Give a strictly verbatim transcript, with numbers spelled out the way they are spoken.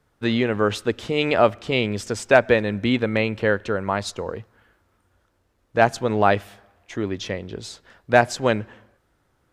the universe, the King of Kings, to step in and be the main character in my story, that's when life truly changes. That's when